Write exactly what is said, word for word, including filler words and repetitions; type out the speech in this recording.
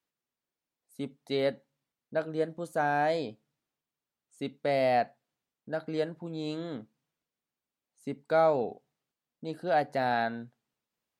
สิบเจ็ดนักเรียนผู้ชายสิบแปดนักเรียนผู้หญิงสิบเก้านี่คืออาจารย์